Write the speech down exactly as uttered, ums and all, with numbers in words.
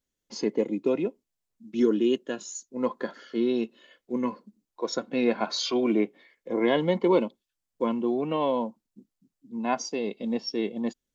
ese territorio, violetas, unos cafés, unas cosas medias azules. Realmente, bueno, cuando uno nace en ese, en ese